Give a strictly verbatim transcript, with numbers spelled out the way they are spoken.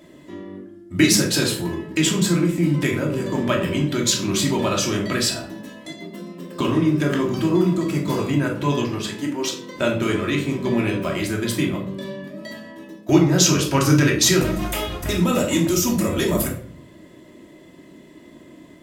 Be Successful es un servicio integral de acompañamiento exclusivo para su empresa, con un interlocutor único que coordina todos los equipos, tanto en origen como en el país de destino. Cuñas o spots de televisión. El mal aliento es un problema frecuente.